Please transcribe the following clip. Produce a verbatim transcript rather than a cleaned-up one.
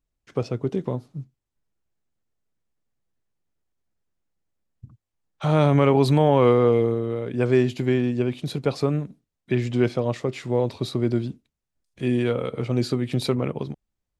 Je passe à côté, quoi. Ah, malheureusement, euh, il y avait, je devais, il y avait qu'une seule personne et je devais faire un choix, tu vois, entre sauver deux vies. Et euh, j'en ai sauvé qu'une seule, malheureusement.